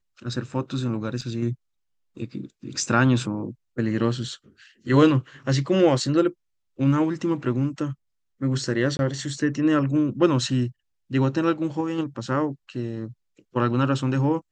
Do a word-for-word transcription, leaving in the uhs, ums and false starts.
hacer fotos en lugares así eh, que- extraños o peligrosos. Y bueno, así como haciéndole una última pregunta, me gustaría saber si usted tiene algún, bueno, si llegó a tener algún hobby en el pasado que por alguna razón dejó